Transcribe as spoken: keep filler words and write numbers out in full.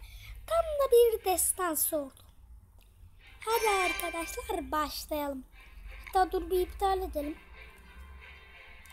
Tam da bir destansı oldu. Hadi arkadaşlar başlayalım. Hatta dur bir iptal edelim.